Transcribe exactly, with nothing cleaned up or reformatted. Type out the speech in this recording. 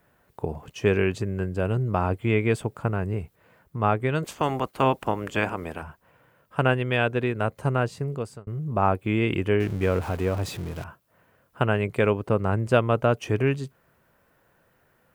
고 죄를 짓는 자는 마귀에게 속하나니 마귀는 처음부터 범죄함이라. 하나님의 아들이 나타나신 것은 마귀의 일을 멸하려 하심이라. 하나님께로부터 난 자마다 죄를 짓